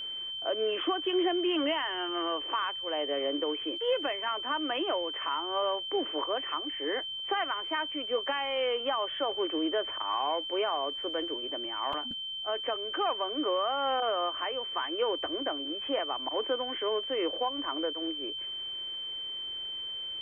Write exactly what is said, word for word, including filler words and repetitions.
呃，你说精神病院发出来的人都信，基本上他没有常不符合常识。再往下去就该要社会主义的草，不要资本主义的苗了。呃，整个文革还有反右等等一切吧，毛泽东时候最荒唐的东西。